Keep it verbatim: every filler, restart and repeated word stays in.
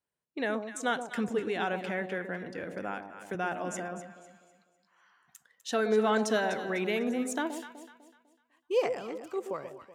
you know, it's not completely out of character for him to do it for that, for that also. Shall we move on to ratings and stuff? Yeah, let's go for it.